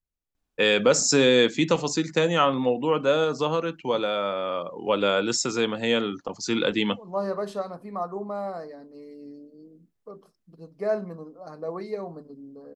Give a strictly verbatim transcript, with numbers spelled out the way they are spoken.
آه، بس آه، في تفاصيل تانية عن الموضوع ده ظهرت ولا ولا لسه زي ما هي التفاصيل القديمة؟ والله يا باشا انا في معلومه يعني بتتقال من الاهلاويه ومن